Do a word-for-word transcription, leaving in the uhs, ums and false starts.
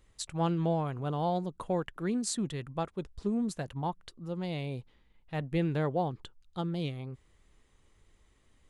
One morn, when all the court, green-suited, but with plumes that mocked the May, had been their wont a Maying.